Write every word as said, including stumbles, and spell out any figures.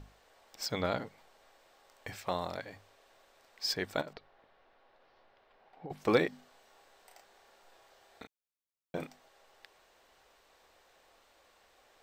So now, if I save that, hopefully,